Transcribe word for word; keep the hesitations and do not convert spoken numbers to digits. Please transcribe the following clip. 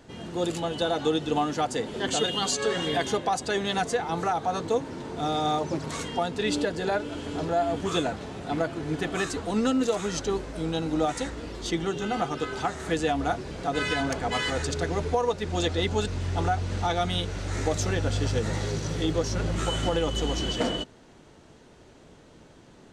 গরিব মানুষ যারা দরিদ্র মানুষ আছে একশো পাঁচটা ইউনিয়ন আছে। আমরা আপাতত পঁয়ত্রিশটা জেলার আমরা উপজেলার আমরা নিতে পেরেছি। অন্যান্য যে অবশিষ্ট ইউনিয়নগুলো আছে সেগুলোর জন্য আমরা হয়তো থার্ড ফেজে আমরা তাদেরকে আমরা কাভার করার চেষ্টা করব পরবর্তী প্রজেক্টে। এই প্রজেক্ট আমরা আগামী বছরে এটা শেষ হয়ে যাবে, এই বছর পরের অর্থ বছরে শেষ হবে।